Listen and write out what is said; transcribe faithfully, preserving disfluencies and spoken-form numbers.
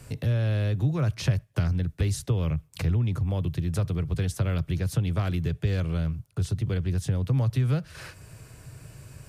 eh, Google accetta nel Play Store, che è l'unico modo utilizzato per poter installare applicazioni valide per questo tipo di applicazioni automotive,